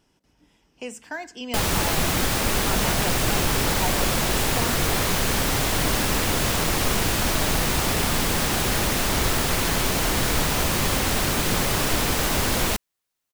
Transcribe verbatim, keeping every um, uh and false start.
His current email address on that